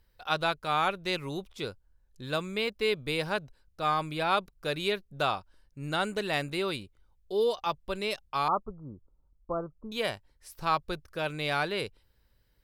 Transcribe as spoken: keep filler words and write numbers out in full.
अदाकार दे रूप च लम्मे ते बेहद्द कामयाब करियर दा नंद लैंदे होई ओह् अपने आप गी परतियै स्थापत करने आह्‌ले